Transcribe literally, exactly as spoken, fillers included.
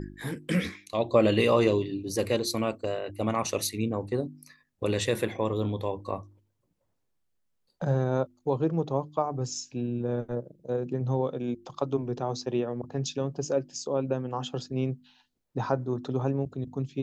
توقع للاي اي او الذكاء الاصطناعي ك- كمان عشر سنين او كده، ولا شايف الحوار غير متوقع؟ آه هو غير متوقع، بس ال- آه، لأن هو التقدم بتاعه سريع، وما كانش لو أنت سألت السؤال ده من عشر سنين لحد وقلت له هل ممكن يكون في